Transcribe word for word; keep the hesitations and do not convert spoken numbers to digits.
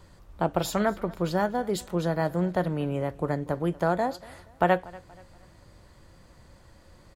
La persona proposada disposarà d'un termini de quaranta-vuit hores per a